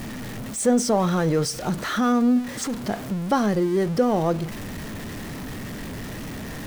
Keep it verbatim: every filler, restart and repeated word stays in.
Sen sa han just att han fotar varje dag.